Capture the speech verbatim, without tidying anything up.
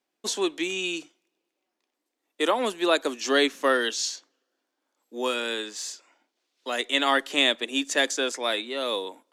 This would be, it'd almost be like if Dre First was like in our camp and he texts us like, yo,